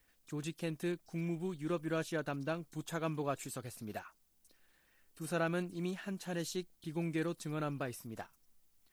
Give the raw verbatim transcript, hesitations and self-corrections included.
조지 켄트 국무부 유럽-유라시아 담당 부차관보가 출석했습니다. 두 사람은 이미 한 차례씩 비공개로 증언한 바 있습니다.